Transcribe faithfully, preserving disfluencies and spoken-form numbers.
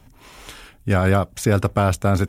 Ja, ja sieltä päästään sitten